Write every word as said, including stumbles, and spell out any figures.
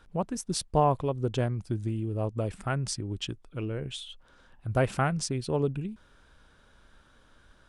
What is the sparkle of the gem to thee without thy fancy which it allures? And thy fancy is all a dream?